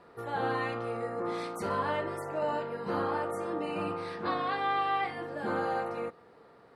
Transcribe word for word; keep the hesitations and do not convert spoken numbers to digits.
Find you, time has brought your heart to me. I